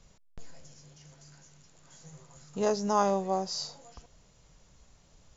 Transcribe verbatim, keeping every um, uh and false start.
я знаю вас